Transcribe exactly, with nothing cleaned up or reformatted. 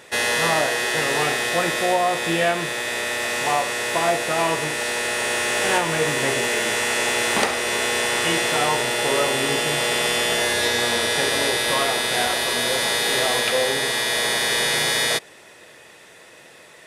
Alright, we're going to run twenty-four R P M, about five thousand, now maybe make it eight thousand per revolution. I'm going to take a little trial pass on this, see how it goes.